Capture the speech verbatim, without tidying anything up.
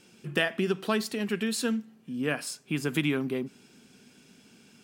Would that be the place to introduce him? Yes, he's a video game